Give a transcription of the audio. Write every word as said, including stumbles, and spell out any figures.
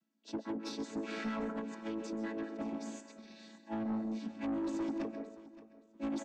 to anxious powers going to manifest. Um, and also, there was